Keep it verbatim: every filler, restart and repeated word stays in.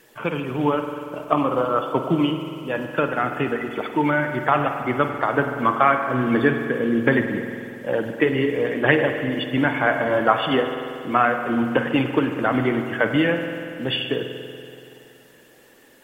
الآخر اللي هو أمر حكومي يعني صادر عن السيد رئيس الحكومة يتعلق بضبط عدد مقاعد المجالس البلدية. بالتالي الهيئة في اجتماعها العشية مع المدخلين الكل في العملية الانتخابية باش